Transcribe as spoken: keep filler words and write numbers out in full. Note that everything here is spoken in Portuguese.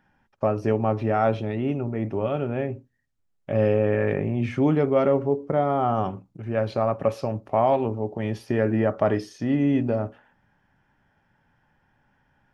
fazer uma viagem aí no meio do ano, né? É, em julho agora eu vou para viajar lá para São Paulo, vou conhecer ali Aparecida.